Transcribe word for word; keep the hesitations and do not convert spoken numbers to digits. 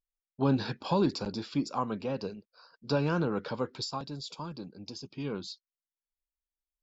When Hippolyta defeats Armageddon, Diana recovers Poseidon's trident and disappears.